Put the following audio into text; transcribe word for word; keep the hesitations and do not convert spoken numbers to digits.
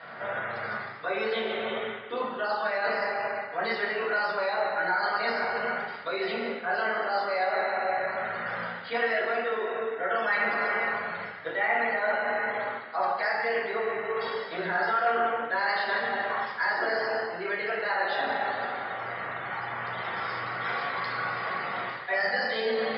by using two cross wires. One is vertical cross wire and another one is by using horizontal cross wire. Here we are going to determine the diameter of capital tube in horizontal direction as well as in the vertical direction. By adjusting